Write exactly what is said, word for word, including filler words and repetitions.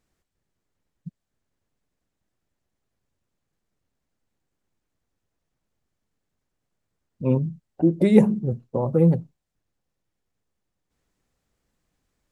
Ừ. Cú kỹ à? Được, có đấy nhỉ.